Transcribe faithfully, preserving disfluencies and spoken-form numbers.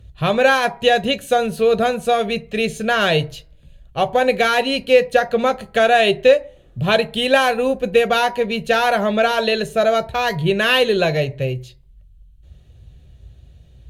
हमरा अत्यधिक संशोधन सँ वितृष्णा अछि। अपन गाड़ी के चकमक करैत भड़कीला रूप देबाक विचार हमरा लेल सर्वथा घिनायल लगैत अछि।